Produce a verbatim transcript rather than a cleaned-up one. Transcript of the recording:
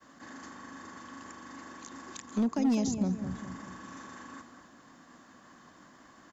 Ну, конечно.